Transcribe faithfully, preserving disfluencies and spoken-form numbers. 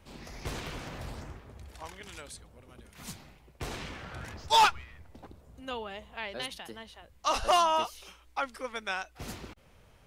I'm gonna no scope. What am I doing? What? No way. Alright, nice shot, nice shot. Oh! I'm clipping that.